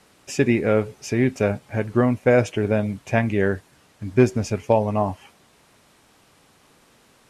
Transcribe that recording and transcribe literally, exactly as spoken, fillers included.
The city of Ceuta had grown faster than Tangier and business had fallen off.